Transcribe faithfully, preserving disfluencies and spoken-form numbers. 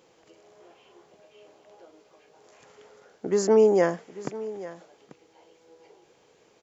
без меня без меня